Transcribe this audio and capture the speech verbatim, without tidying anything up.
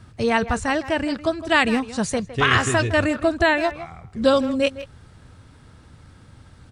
Y al pasar el carril contrario, o sea, se sí, pasa sí, al sí. carril contrario, donde